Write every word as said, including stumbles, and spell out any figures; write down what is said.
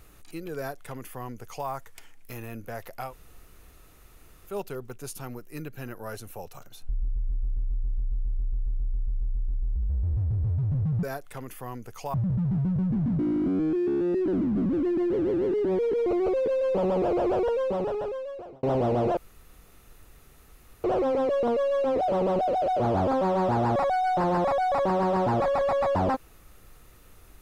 into that coming from the clock and then back out filter, but this time with independent rise and fall times. That coming from the clock.